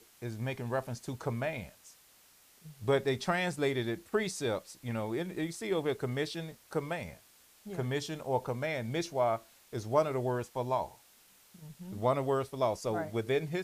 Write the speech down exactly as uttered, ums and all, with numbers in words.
is making reference to commands, but they translated it precepts. You know, in, you see over here, commission, command, yeah. commission or command. Mishwah is one of the words for law. Mm-hmm. One of the words for law. So right. within his